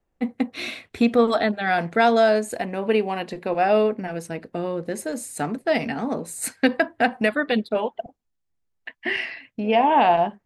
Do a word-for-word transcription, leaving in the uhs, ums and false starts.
People and their umbrellas, and nobody wanted to go out. And I was like, oh, this is something else. I've never been told that. Yeah.